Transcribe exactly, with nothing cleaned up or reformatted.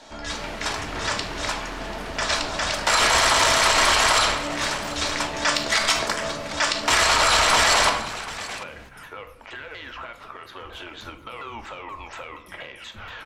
Today's practical versus the no phone phone case.